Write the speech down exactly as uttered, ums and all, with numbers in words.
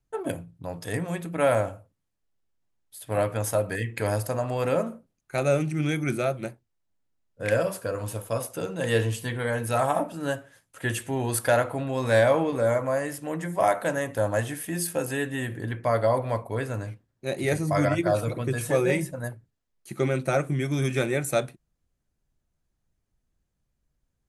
Ah, meu, não tem muito pra, se tu parar pra pensar bem, porque o resto tá namorando. Cada ano diminui a gurizada, né? É, os caras vão se afastando, né? E a gente tem que organizar rápido, né? Porque, tipo, os caras como o Léo, o Léo é mais mão de vaca, né? Então é mais difícil fazer ele, ele pagar alguma coisa, né? É, e Ele tem que essas pagar a gurias que eu te, casa fa- com que eu te falei, antecedência, né? que comentaram comigo do Rio de Janeiro, sabe?